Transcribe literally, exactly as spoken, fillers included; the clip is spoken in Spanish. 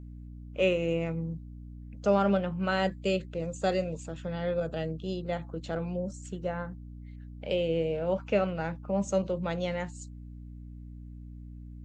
eh, tomarme unos mates, pensar en desayunar algo tranquila, escuchar música. Eh, ¿vos qué onda? ¿Cómo son tus mañanas?